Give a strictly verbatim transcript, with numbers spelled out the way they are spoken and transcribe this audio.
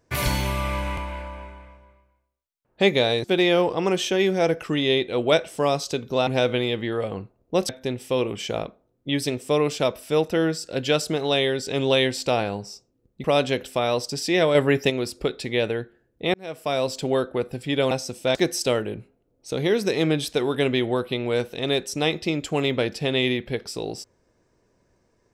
Hey guys, in this video I'm going to show you how to create a wet frosted glass if you have any of your own. Let's act in Photoshop, using Photoshop filters, adjustment layers, and layer styles. Use project files to see how everything was put together, and have files to work with if you don't have effects. Let's get started. So here's the image that we're going to be working with, and it's nineteen twenty by ten eighty pixels.